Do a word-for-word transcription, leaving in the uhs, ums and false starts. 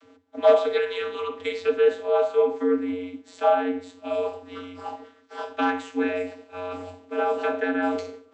I'm also going to need a little piece of this also for the sides of the back sway, uh, but I'll cut that out.